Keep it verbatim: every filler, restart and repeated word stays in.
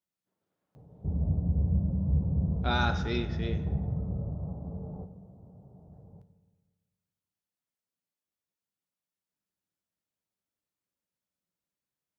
Ah, sí, sí.